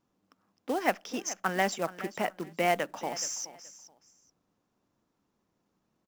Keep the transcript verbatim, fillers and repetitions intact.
Don't have kids unless you are prepared to bear the cost.